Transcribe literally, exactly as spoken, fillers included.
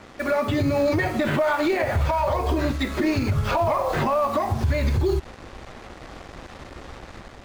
Les blancs qui nous mettent des barrières, entre nous c'est pire, on se drogue, on se fait des coups.